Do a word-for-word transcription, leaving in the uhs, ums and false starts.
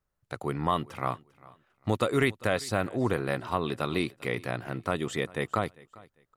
kuin mantraa, mutta yrittäessään uudelleen hallita liikkeitään hän tajusi, ettei kaikki